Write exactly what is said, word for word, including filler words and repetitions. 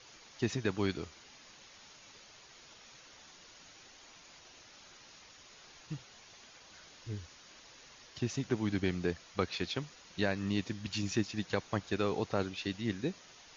Kesinlikle buydu. Kesinlikle buydu benim de bakış açım. Yani niyetim bir cinsiyetçilik yapmak ya da o tarz bir şey değildi.